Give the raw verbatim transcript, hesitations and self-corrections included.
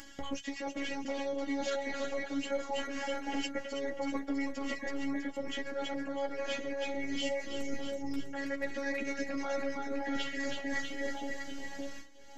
Justicia presenta la autoridad que la ley conserva con respecto del comportamiento legal que considera saludable el elemento de vida del humano.